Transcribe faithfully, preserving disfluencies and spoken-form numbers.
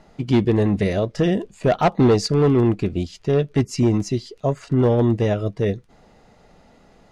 Die gegebenen Werte für Abmessungen und Gewichte beziehen sich auf Normwerte.